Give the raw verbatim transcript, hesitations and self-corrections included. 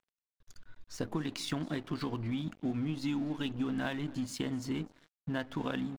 Sa collection est aujourd'hui au Museo Regionale di Scienze Naturali.